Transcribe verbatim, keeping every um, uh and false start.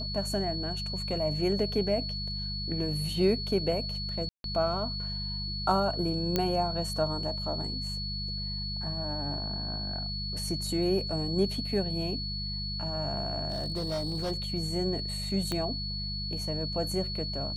personnellement, je trouve que la Ville de Québec, le Vieux-Québec, près du port, a les meilleurs restaurants de la province. Euh, si tu es un épicurien euh, de la nouvelle cuisine fusion, et ça ne veut pas dire que tu as